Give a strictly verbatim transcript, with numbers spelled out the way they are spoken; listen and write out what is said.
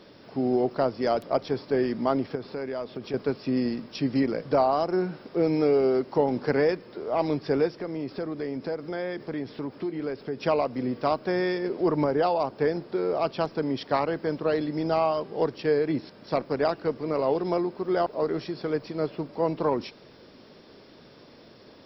cu ocazia acestei manifestări a societății civile. Dar, în concret, am înțeles că Ministerul de Interne, prin structurile special abilitate, urmăreau atent această mișcare pentru a elimina orice risc. S-ar părea că, până la urmă, lucrurile au reușit să le țină sub control.